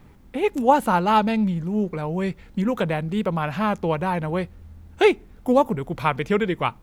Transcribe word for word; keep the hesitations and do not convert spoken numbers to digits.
เอ๊ะกูว่าซาร่าแม่งมีลูกแล้วเว้ยมีลูกกับแดนดี้ประมาณห้าตัวได้นะเว้ยเฮ้ยกูว่ากูเดี๋ยวกูพาไปเที่ยวด้วยดีกว่า